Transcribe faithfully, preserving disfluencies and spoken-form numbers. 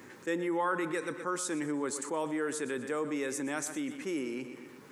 than you are to get the person who was twelve years at Adobe as an S V P